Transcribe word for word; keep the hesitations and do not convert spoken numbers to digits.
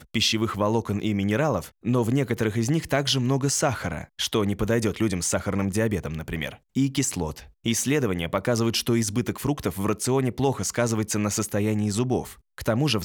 пищевых волокон и минералов, но в некоторых из них также много сахара, что не подойдет людям с сахарным диабетом, например, и кислот. Исследования показывают, что избыток фруктов в рационе плохо сказывается на состоянии зубов. К тому же в